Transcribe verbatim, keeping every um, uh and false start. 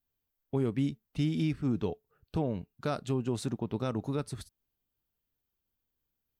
および ティーイー フード、トーンが上場することがろくがつふつか